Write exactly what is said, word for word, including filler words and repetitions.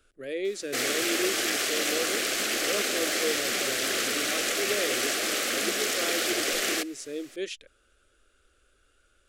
Rays has already released the moment. Also in Playboy Plan, on behalf of the Rays, I would advise you to put them in the same fish tank.